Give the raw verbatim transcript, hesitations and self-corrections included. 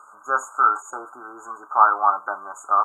Just for safety reasons, you probably want to bend this up.